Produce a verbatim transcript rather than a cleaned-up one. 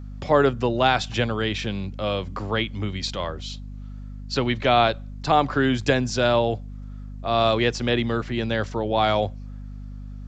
part of the last generation of great movie stars. So we've got Tom Cruise, Denzel. Uh, we had some Eddie Murphy in there for a while.